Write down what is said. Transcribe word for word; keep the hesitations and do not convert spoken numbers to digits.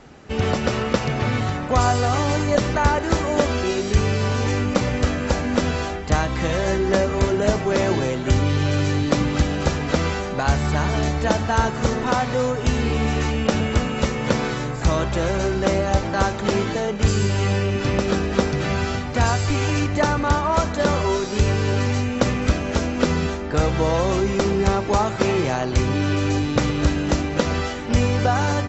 Walau ia tadu ukili, tak kele ule weweli, basa tataku padui, sodele atakli tadi, tapi jama oto udi, keboyu ngapwa khayali.